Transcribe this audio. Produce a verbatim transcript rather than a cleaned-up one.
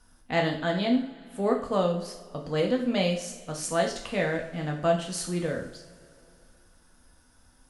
Add an onion, four cloves, a blade of mace, a sliced carrot, and a bunch of sweet herbs.